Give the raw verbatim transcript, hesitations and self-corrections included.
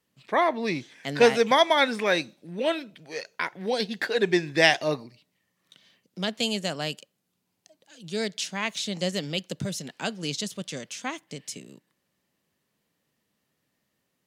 Probably. Because in my mind, it's like, one, one, he could have been that ugly. My thing is that, like, your attraction doesn't make the person ugly. It's just what you're attracted to.